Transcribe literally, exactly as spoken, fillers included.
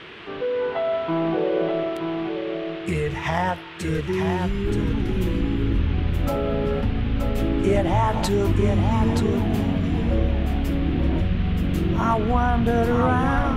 It had to be. It had to, it had to be. I wandered around